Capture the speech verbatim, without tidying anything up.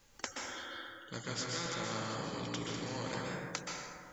La cascata ha molto rumore.